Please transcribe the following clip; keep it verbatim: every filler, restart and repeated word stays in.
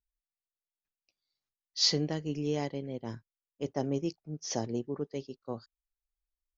Sendagilearenera eta Medikuntza liburutegiko